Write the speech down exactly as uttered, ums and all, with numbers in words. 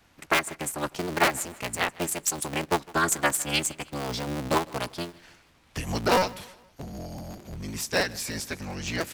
está essa questão aqui no Brasil? Quer dizer, a percepção sobre a importância da ciência e tecnologia mudou por aqui? Tem mudado. O, o Ministério de Ciência e Tecnologia